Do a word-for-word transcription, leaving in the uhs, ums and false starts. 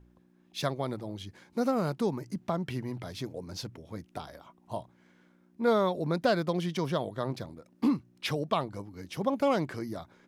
相关的东西。那当然对我们一般平民百姓我们是不会带啦、哦、那我们带的东西就像我刚刚讲的球棒可不可以？球棒当然可以啊，